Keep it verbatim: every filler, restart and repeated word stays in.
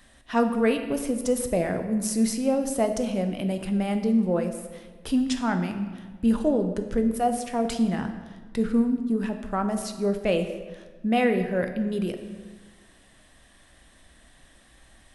How great was his despair when Soussio said to him in a commanding voice, "King Charming, behold the Princess Troutina, to whom you have promised your faith. Marry her immediately."